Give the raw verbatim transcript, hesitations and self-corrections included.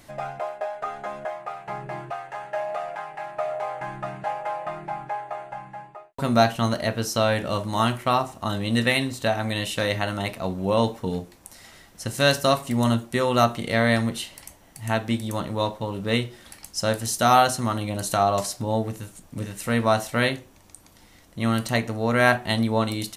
Welcome back to another episode of Minecraft. I'm Innovator. Today I'm going to show you how to make a whirlpool. So first off, you want to build up your area in which how big you want your whirlpool to be. So for starters, I'm only going to start off small with a, with a three by three. Then you want to take the water out and you want to use